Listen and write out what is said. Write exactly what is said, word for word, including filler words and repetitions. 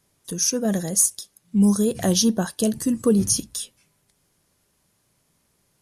De chevaleresque, Morée agit par calcul politique.